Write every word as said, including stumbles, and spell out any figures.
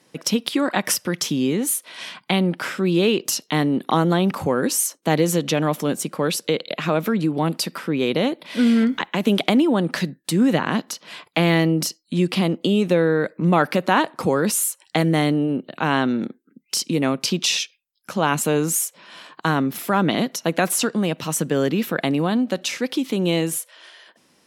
Like, take your expertise and create an online course that is a general fluency course, it, however you want to create it. Mm-hmm. I, I think anyone could do that. And you can either market that course and then, um, t- you know, teach classes um, from it. Like, that's certainly a possibility for anyone. The tricky thing is,